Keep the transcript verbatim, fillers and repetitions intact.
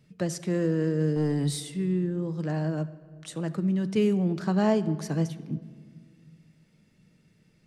parce que sur la, sur la communauté où on travaille, donc ça reste une